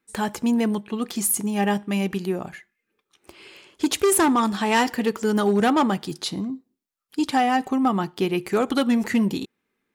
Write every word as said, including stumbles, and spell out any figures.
tatmin ve mutluluk hissini yaratmayabiliyor. Hiçbir zaman hayal kırıklığına uğramamak için hiç hayal kurmamak gerekiyor. Bu da mümkün değil.